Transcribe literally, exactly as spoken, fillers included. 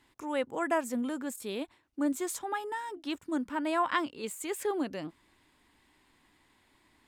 Microwave अभेनजों लोगोसे मोनसे समायना गिफ्ट मोनफानायाव आं एसे सोमोदों।